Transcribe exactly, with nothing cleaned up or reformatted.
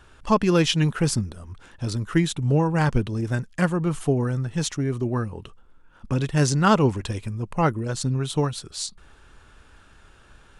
Population in Christendom has increased more rapidly than ever before in the history of the world, but it has not overtaken the progress in resources.